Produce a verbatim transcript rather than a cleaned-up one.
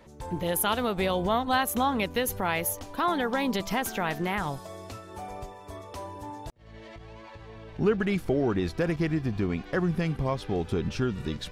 This automobile won't last long at this price. Call and arrange a test drive now. Liberty Ford is dedicated to doing everything possible to ensure that the